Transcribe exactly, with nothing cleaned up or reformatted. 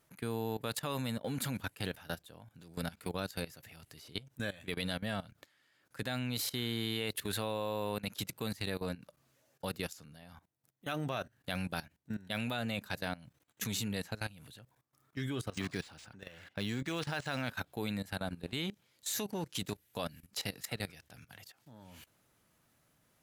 교가 처음에는 엄청 박해를 받았죠. 누구나 교과서에서 배웠듯이. 네. 왜냐하면 그 당시에 조선의 기득권 세력은 어디였었나요? 양반. 양반. 음. 양반의 가장 중심된 사상이 뭐죠? 유교 사상. 유교 사상. 네. 그러니까 유교 사상을 갖고 있는 사람들이 수구 기득권 세력이었단 말이죠. 어.